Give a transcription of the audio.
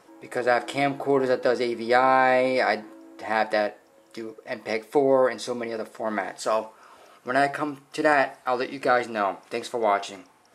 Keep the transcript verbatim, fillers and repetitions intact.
because I have camcorders that does A V I, I have that do M P E G four and so many other formats. So when I come to that, I'll let you guys know. Thanks for watching.